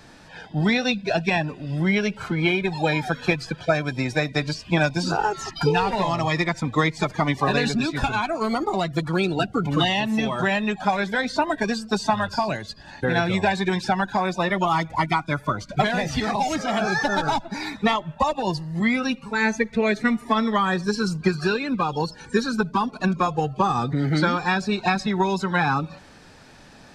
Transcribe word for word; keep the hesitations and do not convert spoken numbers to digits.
Really, again, really creative way for kids to play with these. They, they just, you know, this is cool. Not going away. They got some great stuff coming for and later this year. I don't remember like the green leopard print brand before. new, brand new colors. Very summer. This is the summer nice. colors. Very you know, cool. you guys are doing summer colors later. Well, I, I got there first. Okay, Very, you're always ahead of the curve. Now, Bubbles, really classic toys from Funrise. This is Gazillion Bubbles. This is the Bump and Bubble Bug. Mm-hmm. So as he as he rolls around.